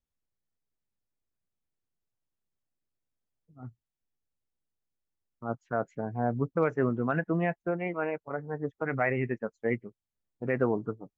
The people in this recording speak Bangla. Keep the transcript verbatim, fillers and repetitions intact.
আচ্ছা আচ্ছা, হ্যাঁ বুঝতে পারছি বন্ধু, মানে তুমি অ্যাকচুয়ালি মানে পড়াশোনা শেষ করে বাইরে যেতে চাচ্ছো, এই তো? এটাই তো বলতেছো?